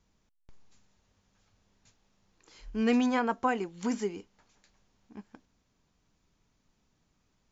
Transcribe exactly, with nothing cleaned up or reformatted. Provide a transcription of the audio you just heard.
на меня напали вызови